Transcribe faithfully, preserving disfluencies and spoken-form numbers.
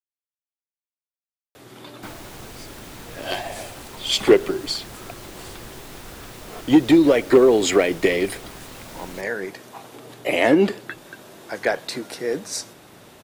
Strippers. You do like girls, right, Dave? I'm married. And? I've got two kids.